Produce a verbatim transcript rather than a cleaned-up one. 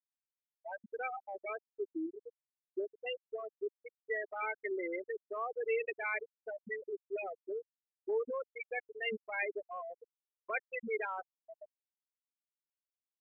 पंद्रह अगस्त दिन उन्नैस सौ दिल्ली जयबाक लेल सब रेलगाड़ी सबमे उपलब्ध कोनो टिकट नहि पाबि हम बड्ड निराश छलहुँ।